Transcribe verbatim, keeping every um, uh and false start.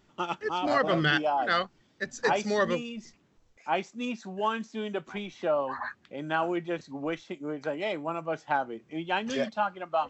It's more of a match, you know. It's it's I more sneeze, of a. I sneezed once during the pre-show, and now we're just wishing. It's like, hey, one of us have it. I know yeah. you're talking about